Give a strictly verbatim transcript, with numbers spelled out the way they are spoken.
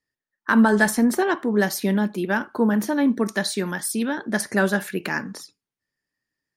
Amb el descens de la població nativa comença la importació massiva d'esclaus africans.